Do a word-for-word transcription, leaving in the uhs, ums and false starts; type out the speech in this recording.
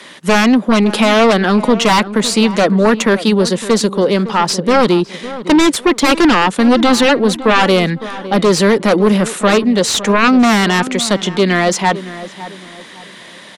Then, when Carol and Uncle Jack perceived that more turkey was a physical impossibility, the meats were taken off and the dessert was brought in, a dessert that would have frightened a strong man after such a dinner as had